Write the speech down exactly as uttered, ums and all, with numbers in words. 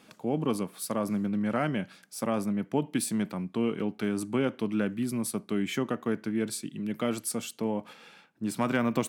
образов с разными номерами, с разными подписями, там то эл ти эс би, то для бизнеса, то еще какой-то версии. И мне кажется, что несмотря на то, что